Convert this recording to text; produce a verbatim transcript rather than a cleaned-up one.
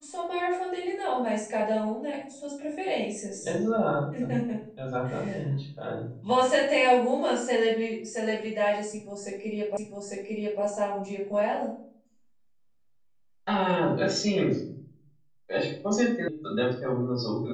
sou a maior fã dele não, mas cada um, né, com suas preferências. Exato. Exatamente, cara. Você tem alguma celebri- celebridade assim que você queria, que você queria passar um dia com ela? Ah, assim, acho que com certeza deve ter algumas outras,